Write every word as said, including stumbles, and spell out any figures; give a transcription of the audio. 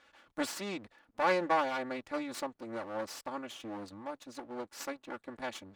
Proceed. By and by I may tell you something that will astonish you as much as it will excite your compassion.